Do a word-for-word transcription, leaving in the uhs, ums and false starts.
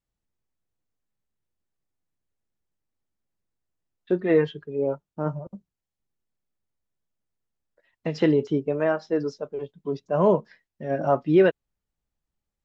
शुक्रिया शुक्रिया। हाँ हाँ। चलिए ठीक है, मैं आपसे दूसरा प्रश्न पूछता हूँ। अ, आप ये